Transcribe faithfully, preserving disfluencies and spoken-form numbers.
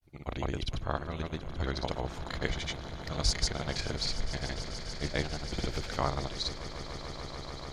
Models primarily composed of Caucasian, Alaska natives, and Asian Pacific Islanders.